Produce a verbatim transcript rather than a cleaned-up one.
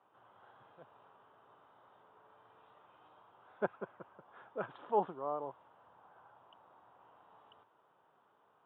That's full throttle.